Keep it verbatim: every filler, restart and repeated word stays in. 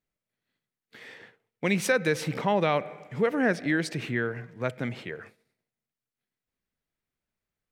When he said this, he called out, "Whoever has ears to hear, let them hear."